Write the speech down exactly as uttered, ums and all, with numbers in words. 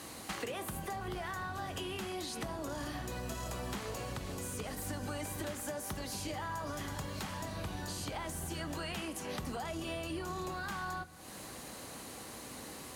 Представляла и ждала, сердце быстро застучало. Счастье быть твоею мамой.